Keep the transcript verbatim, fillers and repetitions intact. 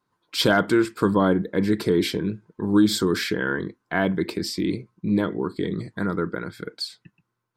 Chapters provided education, resource sharing, advocacy, networking, and other benefits.